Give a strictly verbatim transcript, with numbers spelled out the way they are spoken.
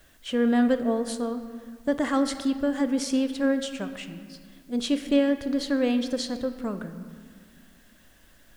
She remembered also that the housekeeper had received her instructions, and she feared to disarrange the settled program.